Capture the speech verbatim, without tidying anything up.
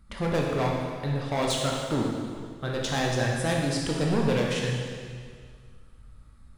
total clock and the horse struck two, and the child's anxieties took a new direction.